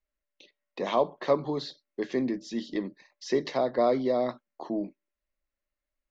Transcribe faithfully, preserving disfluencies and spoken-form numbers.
Der Hauptcampus befindet sich im Setagaya-ku.